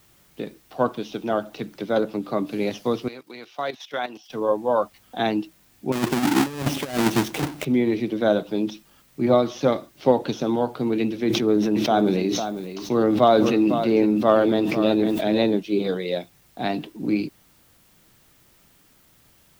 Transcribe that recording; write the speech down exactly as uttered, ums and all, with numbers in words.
the purpose of North Tip Development Company. I suppose we have, we have five strands to our work, and one of the main strands is community development. We also focus on working with individuals and families. We're involved in the environmental and energy area, and we